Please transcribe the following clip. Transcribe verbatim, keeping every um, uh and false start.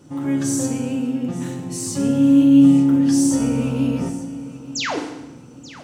Secrecy, secrecy.